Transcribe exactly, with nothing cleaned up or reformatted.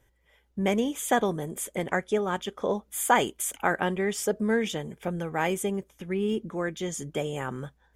Many settlements and archaeological sites are under submersion from the rising Three Gorges Dam.